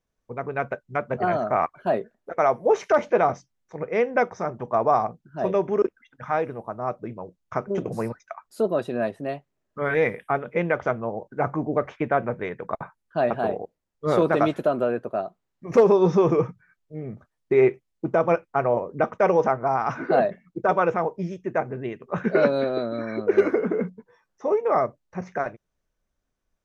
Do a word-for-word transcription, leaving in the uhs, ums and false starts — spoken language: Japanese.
お亡くなった、なったじゃないですか。はい。だから、もしかしたら、その円楽さんとかは、はい、その部類の人に入るのかなと、今か、ちょっと思いました。そうかもしれないですね。ね、あの円楽さんの落語が聞けたんだぜとか、はいはい。笑点見てたんだぜとか。そうそうそうそう。うん、で、歌丸、あの、楽太郎さんが、はい、歌丸さんをいじってたんだぜとか。そういうのは確かに